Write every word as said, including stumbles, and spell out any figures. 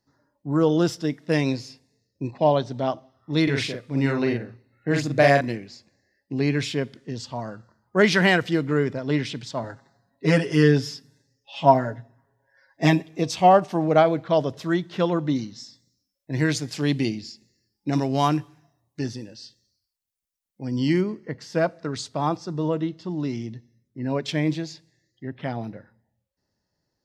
realistic things and qualities about leadership when you're a leader. Here's the bad news. Leadership is hard. Raise your hand if you agree with that. Leadership is hard. It is hard. And it's hard for what I would call the three killer bees. And here's the three B's. Number one, busyness. When you accept the responsibility to lead, you know what changes? Your calendar.